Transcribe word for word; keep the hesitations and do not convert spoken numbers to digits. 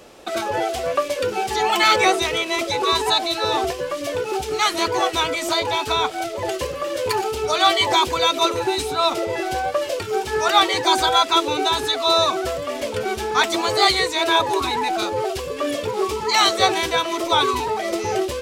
Colonica kula golubistro Colonica sabaka bundasiko ati muze yeze na kuga imeka yaze nenda mutwalu